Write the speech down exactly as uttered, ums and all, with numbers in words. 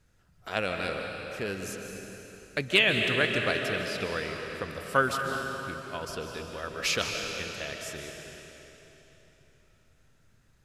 I don't know, because, again, directed by Tim Story from the first one, who also did Barbershop and Taxi.